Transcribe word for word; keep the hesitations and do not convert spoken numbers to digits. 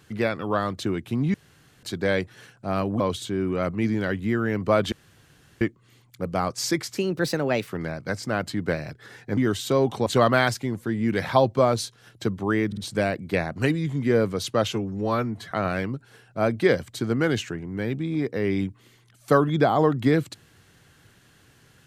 gotten around to it. Can you today uh, we're close to uh, meeting our year-end budget? About sixteen percent away from that. That's not too bad. And we are so close. So I'm asking for you to help us to bridge that gap. Maybe you can give a special one-time uh, gift to the ministry. Maybe a thirty dollar gift